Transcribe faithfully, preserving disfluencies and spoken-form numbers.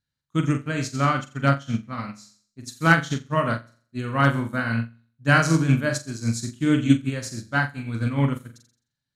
could replace large production plants, its flagship product, the Arrival van, dazzled investors and secured U P S's backing with an order for